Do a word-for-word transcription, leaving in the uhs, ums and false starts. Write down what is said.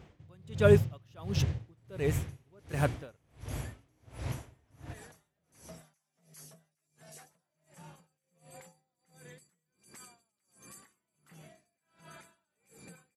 पंचेचाळीस अक्षांश उत्तरेस व त्र्याहत्तर.